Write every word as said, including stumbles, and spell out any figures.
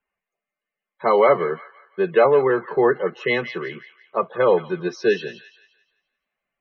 However, the Delaware Court of Chancery upheld the decision.